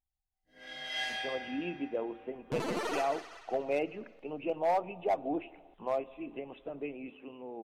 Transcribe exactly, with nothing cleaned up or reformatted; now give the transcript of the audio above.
Chama de híbrida ou semipresencial com médio, e no dia nove de agosto nós fizemos também isso no